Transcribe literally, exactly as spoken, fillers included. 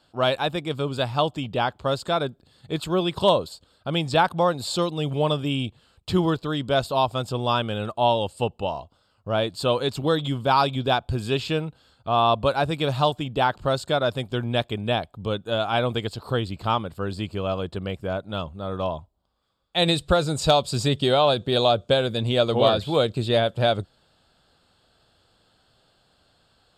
right? I think if it was a healthy Dak Prescott, it, it's really close. I mean, Zach Martin's certainly one of the two or three best offensive linemen in all of football, right? So it's where you value that position. Uh, but I think if a healthy Dak Prescott, I think they're neck and neck. But uh, I don't think it's a crazy comment for Ezekiel Elliott to make that. No, not at all. And his presence helps Ezekiel Elliott be a lot better than he otherwise would, because you have to have a